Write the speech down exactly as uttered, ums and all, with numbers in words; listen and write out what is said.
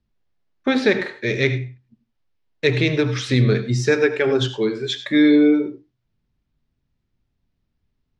Pois é que, é, é que ainda por cima, isso é daquelas coisas que